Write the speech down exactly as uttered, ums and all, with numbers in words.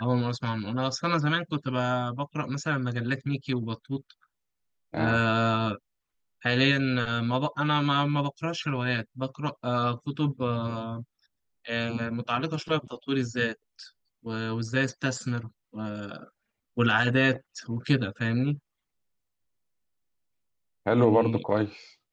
أول مرة أسمع عنه. أنا أصلا أنا زمان كنت ب- بقرأ مثلا مجلات ميكي وبطوط. اه. آه حاليا آه، ما ب... أنا ما, ما بقرأش روايات، بقرأ آه كتب آه آه متعلقة شوية بتطوير الذات و- وإزاي أستثمر و- والعادات وكده، فاهمني؟ حلو برضو يعني كويس.